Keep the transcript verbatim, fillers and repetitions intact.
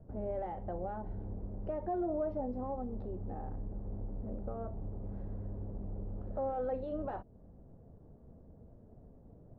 โอเคแหละแต่ว่าแกก็รู้ว่าฉันชอบอังกฤษนะฉันก็เออแล้วยิ่งแบบ